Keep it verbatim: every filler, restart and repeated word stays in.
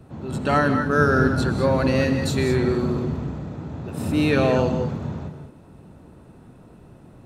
Those darn birds are going into the field